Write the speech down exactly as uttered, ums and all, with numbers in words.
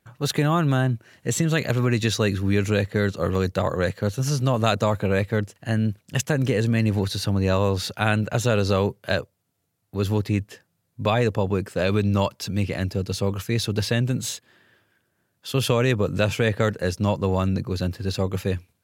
What's going on, man? It seems like everybody just likes weird records or really dark records. This is not that dark a record, and this didn't get as many votes as some of the others, and as a result it was voted by the public that it would not make it into a discography. So Descendants, so sorry, but this record is not the one that goes into discography.